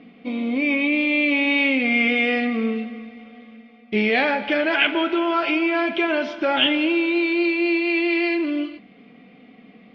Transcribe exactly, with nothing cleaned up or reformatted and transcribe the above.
إياك نعبد وإياك نستعين